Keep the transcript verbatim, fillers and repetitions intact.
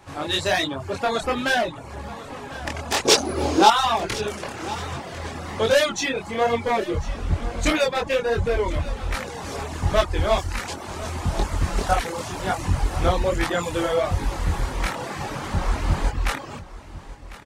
È un disegno. Questa questo è meglio. No! Potrei ucciderti, ma non voglio. Subito partire del zero uno. Vattene, no? Tanto lo uccidiamo. No, ora vediamo dove va.